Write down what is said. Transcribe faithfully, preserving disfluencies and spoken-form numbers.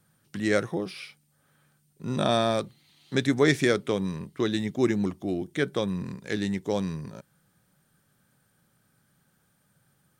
πλοίαρχος να, με τη βοήθεια των, του ελληνικού ρημουλκού και των ελληνικών